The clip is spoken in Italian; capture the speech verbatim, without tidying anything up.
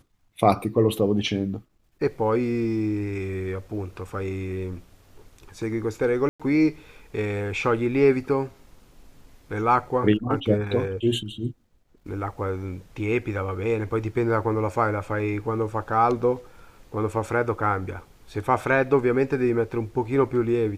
Infatti, quello stavo dicendo. E poi appunto fai, segui queste regole qui, eh, sciogli il lievito nell'acqua, Prima, certo. anche Sì, sì, sì. nell'acqua tiepida va bene, poi dipende da quando la fai, la fai quando fa caldo, quando fa freddo cambia. Se fa freddo ovviamente devi mettere un pochino più lievito.